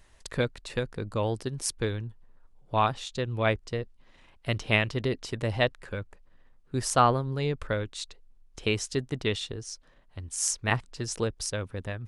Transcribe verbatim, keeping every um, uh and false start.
Cook took a golden spoon, washed and wiped it, and handed it to the head cook, who solemnly approached, tasted the dishes, and smacked his lips over them.